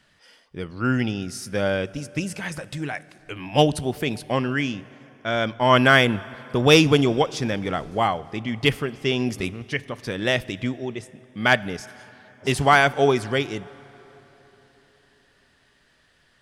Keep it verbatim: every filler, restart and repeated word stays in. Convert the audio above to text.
The Rooneys, the these these guys that do like multiple things. Henry, um, R nine. The way when you're watching them, you're like, wow, they do different things. They mm-hmm. drift off to the left. They do all this madness. It's why I've always rated